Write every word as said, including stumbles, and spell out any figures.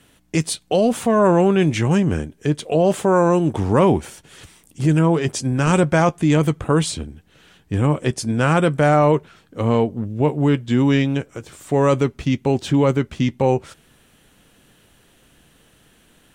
it's all for our own enjoyment. It's all for our own growth. You know, it's not about the other person. You know, it's not about uh, what we're doing for other people, to other people.